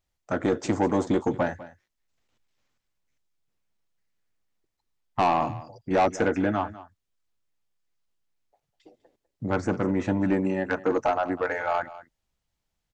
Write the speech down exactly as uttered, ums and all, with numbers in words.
ताकि अच्छी photos click हो पाए। हाँ, याद से रख लेना। घर से परमिशन भी लेनी है, घर पे बताना भी पड़ेगा।